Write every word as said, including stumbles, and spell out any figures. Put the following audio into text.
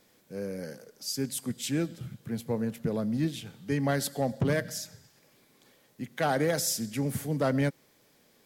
é, ser discutido, principalmente pela mídia, bem mais complexa e carece de um fundamento